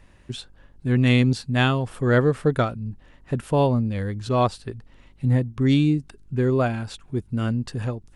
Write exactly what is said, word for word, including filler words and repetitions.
Their names, now forever forgotten, had fallen there exhausted, and had breathed their last with none to help them.